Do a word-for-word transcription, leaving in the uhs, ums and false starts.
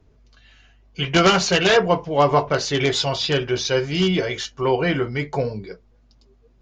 Il devint célèbre pour avoir passé l'essentiel de sa vie à explorer le Mékong.